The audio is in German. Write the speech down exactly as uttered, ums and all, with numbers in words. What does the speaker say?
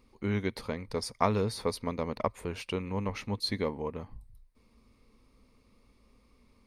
ölgetränkt, dass alles, was man damit abwischte, nur noch schmutziger wurde.